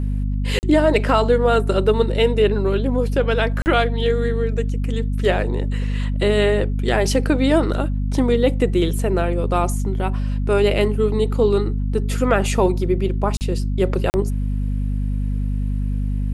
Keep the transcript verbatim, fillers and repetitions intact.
Yani kaldırmazdı. Adamın en derin rolü muhtemelen Cry Me a River'daki klip yani. Ee, yani şaka bir yana, Timberlake de değil senaryoda aslında. Böyle Andrew Niccol'un The Truman Show gibi bir baş yapı. Yalnız